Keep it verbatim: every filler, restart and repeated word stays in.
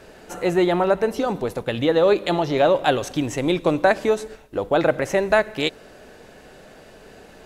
Es de llamar la atención, puesto que el día de hoy hemos llegado a los quince mil contagios, lo cual representa que